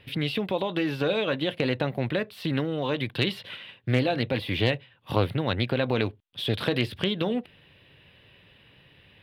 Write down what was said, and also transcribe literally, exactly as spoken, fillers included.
Définition pendant des heures et dire qu'elle est incomplète, sinon réductrice. Mais là n'est pas le sujet. Revenons à Nicolas Boileau. Ce trait d'esprit, donc,